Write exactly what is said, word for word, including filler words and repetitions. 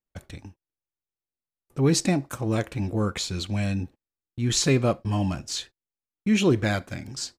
collecting. The way stamp collecting works is when you save up moments, usually bad things,